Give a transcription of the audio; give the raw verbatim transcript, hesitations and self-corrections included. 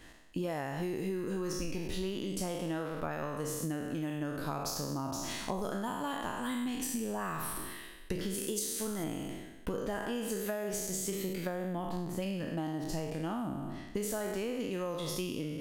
Yeah, who, who who has been completely taken over by all this, no, you know, no carbs till mobs. Although, and that line, that line makes me laugh because it's funny, but that is a very specific, very modern thing that men have taken on. This idea that you're all just eating